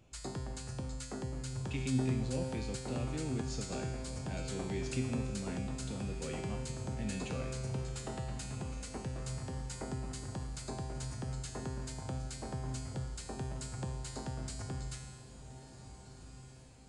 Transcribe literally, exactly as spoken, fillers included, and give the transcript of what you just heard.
Kicking things off is Octavio with Survive. As always, keep an open mind, turn the volume up, and enjoy.